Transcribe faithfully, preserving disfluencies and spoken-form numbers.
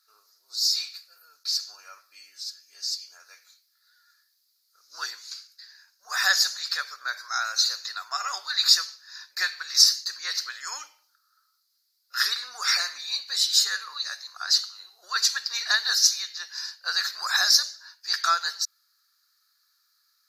والزيك قسموا يا ربي ياسين هذاك. المهم محاسب اللي كان معك مع سي عبد النعمار هو اللي كتب قال بلي ستمية مليون غير المحاميين باش يشارعوا، يعني ما عرفتش. وجبدني انا السيد هذاك المحاسب في قناه